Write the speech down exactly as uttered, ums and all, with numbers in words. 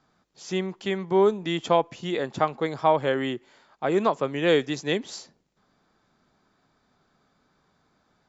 Sim Kee Boon Lim Chor Pee and Chan Keng Howe Harry are you not familiar with these names